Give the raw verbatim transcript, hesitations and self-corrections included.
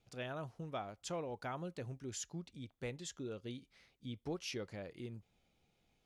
Adriana, hun var tolv år gammel, da hun blev skudt i et bandeskyderi i Botkyrka, en